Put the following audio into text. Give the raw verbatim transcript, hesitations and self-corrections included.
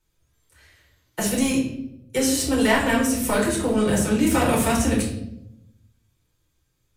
Altså fordi, jeg synes, man lærer nærmest i folkeskolen, altså lige før det var første